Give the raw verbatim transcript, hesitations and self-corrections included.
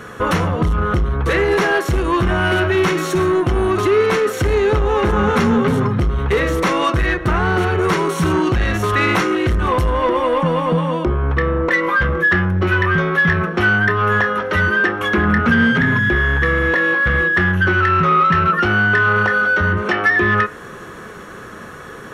de la ciudad y su bullicio, esto deparó su destino.